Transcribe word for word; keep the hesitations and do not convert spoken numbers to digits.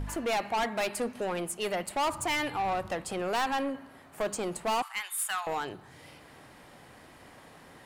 to be apart by two points, either twelve ten or thirteen eleven, fourteen twelve, and so on.